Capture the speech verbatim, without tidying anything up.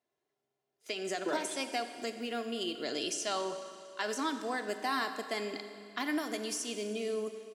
things out of right. plastic that like we don't need really. So I was on board with that, but then I don't know, then you see the new